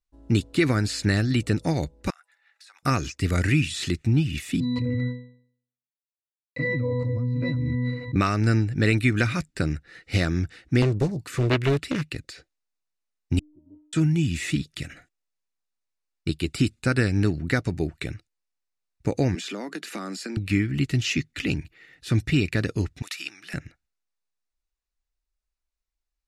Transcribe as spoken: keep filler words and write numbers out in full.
Nicke var en snäll liten apa som alltid var rysligt nyfiken. En dag kom hans vän, mannen med den gula hatten, hem med en bok från biblioteket. Nicke var så nyfiken. Nicke tittade noga på boken. På omslaget fanns en gul liten kyckling som pekade upp mot himlen.